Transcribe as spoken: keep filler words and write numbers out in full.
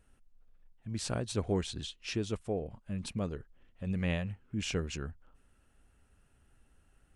And besides the horses, she has a foal and its mother, and the man who serves her.